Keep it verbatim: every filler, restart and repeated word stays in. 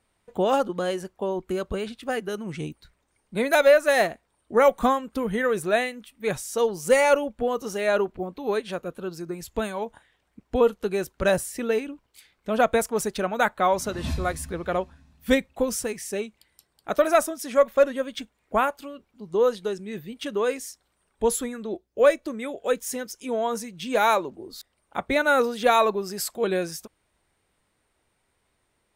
recordo, mas com o tempo aí a gente vai dando um jeito. O game da vez é Welcome to Heroes Land, versão zero ponto zero ponto oito, já está traduzido em espanhol e português brasileiro. Então já peço que você tire a mão da calça, deixa o like, se inscreva no canal, vem com o Sensei. A atualização desse jogo foi no dia vinte e quatro de doze de dois mil e vinte e dois, possuindo oito mil oitocentos e onze diálogos. Apenas os diálogos e escolhas estão